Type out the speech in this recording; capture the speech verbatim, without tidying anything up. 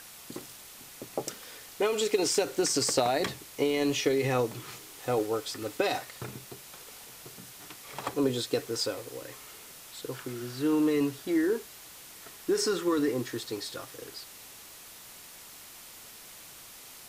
Now I'm just going to set this aside and show you how, how it works in the back. Let me just get this out of the way. So if we zoom in here, this is where the interesting stuff is.